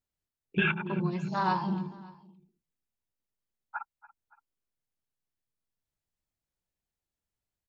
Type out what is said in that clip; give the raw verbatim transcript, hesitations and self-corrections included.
como esa,